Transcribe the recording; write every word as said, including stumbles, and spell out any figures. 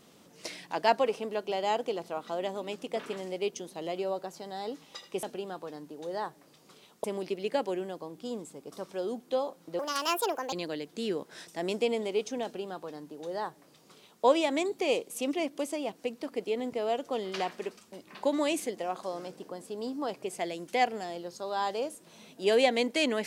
Acá, por ejemplo, aclarar que las trabajadoras domésticas tienen derecho a un salario vacacional que es una prima por antigüedad. Se multiplica por uno coma quince, que esto es producto de una ganancia en un convenio colectivo. También tienen derecho a una prima por antigüedad. Obviamente, siempre después hay aspectos que tienen que ver con la, cómo es el trabajo doméstico en sí mismo, es que es a la interna de los hogares y obviamente no es